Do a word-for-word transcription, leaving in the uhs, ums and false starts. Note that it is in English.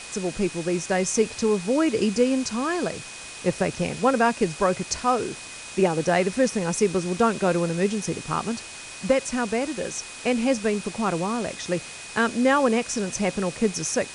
Several people these days seek to avoid E D entirely, if they can. One of our kids broke a toe the other day. The first thing I said was, well, don't go to an emergency department. That's how bad it is, and has been for quite a while, actually. Um, now when accidents happen or kids are sick,